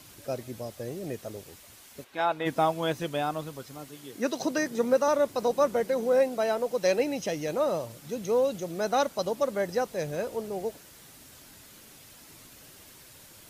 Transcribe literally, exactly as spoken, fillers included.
प्रकार की बात है ये नेता लोगों की। तो क्या नेताओं को ऐसे बयानों से बचना चाहिए? ये तो खुद एक जिम्मेदार पदों पर बैठे हुए हैं, इन बयानों को देना ही नहीं चाहिए ना। जो जो जिम्मेदार पदों पर बैठ जाते हैं उन लोगों